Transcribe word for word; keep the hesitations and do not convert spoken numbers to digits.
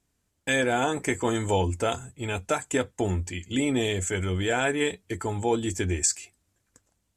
Era anche coinvolta in attacchi a ponti, linee ferroviarie e convogli tedeschi.